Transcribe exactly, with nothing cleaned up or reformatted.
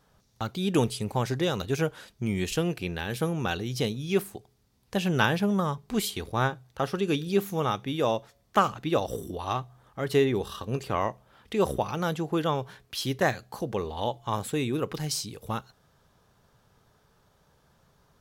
啊，第一种情况是这样的，就是女生给男生买了一件衣服，但是男生呢不喜欢，他说这个衣服呢比较大，比较滑，而且有横条，这个滑呢就会让皮带扣不牢啊，所以有点不太喜欢。